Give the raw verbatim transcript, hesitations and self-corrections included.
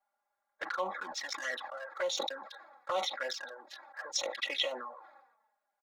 The conference is led by a President, Vice President, and Secretary General.